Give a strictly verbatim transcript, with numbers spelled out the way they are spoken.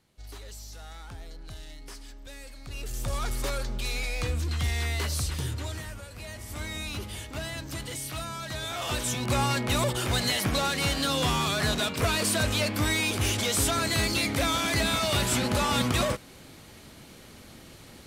You gonna do when there's blood in the water? The price of your greed, your son and your daughter. What you gonna do?